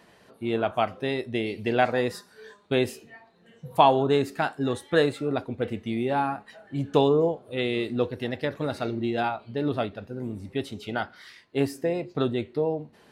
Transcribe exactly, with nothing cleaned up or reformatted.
y de la parte de, de la res, pues favorezca los precios, la competitividad y todo eh, lo que tiene que ver con la salubridad de los habitantes del municipio de Chinchiná. Este proyecto